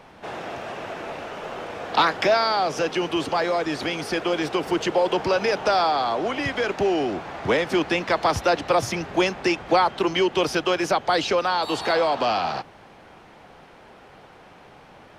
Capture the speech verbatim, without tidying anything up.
A casa de um dos maiores vencedores do futebol do planeta, o Liverpool. O Anfield tem capacidade para cinquenta e quatro mil torcedores apaixonados, Caioba.